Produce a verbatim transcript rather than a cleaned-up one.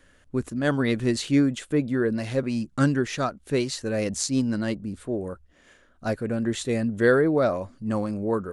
with the memory of his huge figure and the heavy, undershot face that I had seen the night before, I could understand very well knowing Wardrop.